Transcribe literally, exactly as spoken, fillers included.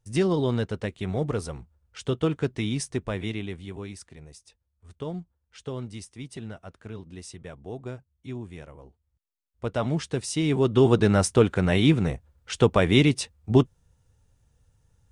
Сделал он это таким образом, что только теисты поверили в его искренность, в том, что он действительно открыл для себя Бога и уверовал. Потому что все его доводы настолько наивны, что поверить, будто